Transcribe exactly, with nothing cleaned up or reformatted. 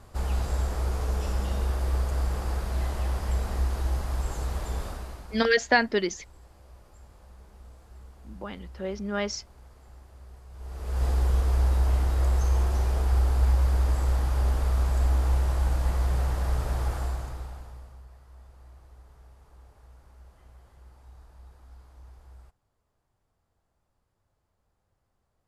No es tan turístico. Bueno, entonces no es.